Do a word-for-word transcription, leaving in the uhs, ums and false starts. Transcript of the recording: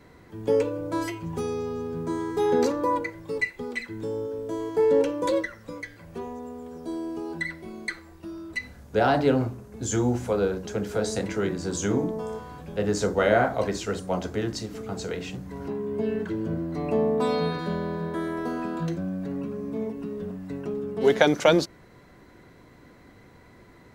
The ideal zoo for the twenty-first century is a zoo that is aware of its responsibility for conservation. We can trans